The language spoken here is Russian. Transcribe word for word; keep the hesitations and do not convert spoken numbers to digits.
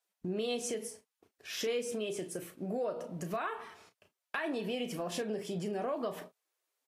месяц, шесть месяцев, год, два, а не верить в волшебных единорогов